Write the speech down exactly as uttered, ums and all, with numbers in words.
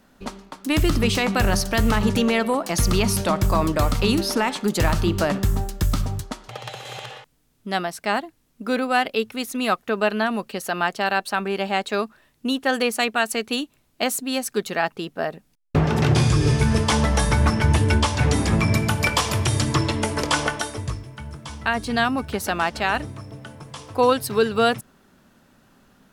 વિવિધ વિષય પર રસપ્રદ માહિતી મેળવો S B S dot com dot A you slash Gujarati પર. નમસ્કાર. ગુરુવાર એકવીસમી ઓક્ટોબરના મુખ્ય સમાચાર આપ સાંભળી રહ્યા છો નીતલ દેસાઈ પાસેથી એસ બી એસ ગુજરાતી પર. આજના મુખ્ય સમાચાર. કોલ્સ વુલવર્થ